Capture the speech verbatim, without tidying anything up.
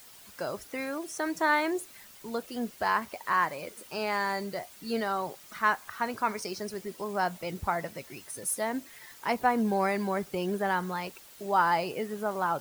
go through sometimes, looking back at it and, you know, ha- having conversations with people who have been part of the Greek system, I find more and more things that I'm like, why is this allowed